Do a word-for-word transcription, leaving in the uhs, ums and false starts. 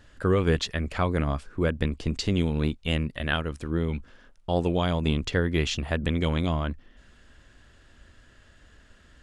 Gurevich and Kalganov, who had been continually in and out of the room all the while the interrogation had been going on,